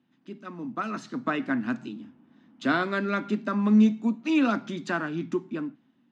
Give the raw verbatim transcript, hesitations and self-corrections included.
Kita membalas kebaikan hatinya. Janganlah kita mengikuti lagi cara hidup yang